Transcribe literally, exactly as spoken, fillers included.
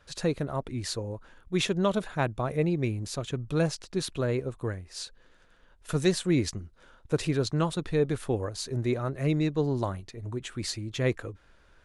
taken up Esau, we should not have had by any means such a blessed display of grace. For this reason, that he does not appear before us in the unamiable light in which we see Jacob.